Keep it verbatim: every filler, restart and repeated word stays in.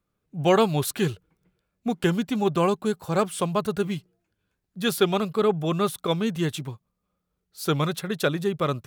ବଡ଼ ମୁସ୍କିଲ, ମୁଁ କେମିତି ମୋ ଦଳକୁ ଏ ଖରାପ ସମ୍ବାଦ ଦେବି ଯେ ସେମାନଙ୍କର ବୋନସ କମେଇ ଦିଆଯିବ, ସେମାନେ ଛାଡ଼ି ଚାଲିଯାଇପାରନ୍ତି।